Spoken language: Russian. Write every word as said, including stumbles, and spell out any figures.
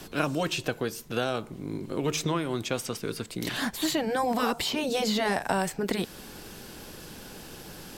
рабочий такой, да, ручной, он часто остается в тени. Слушай, ну вообще есть же, смотри,